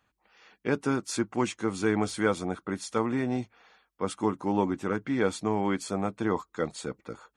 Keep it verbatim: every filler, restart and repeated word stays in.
Это цепочка взаимосвязанных представлений, поскольку логотерапия основывается на трех концептах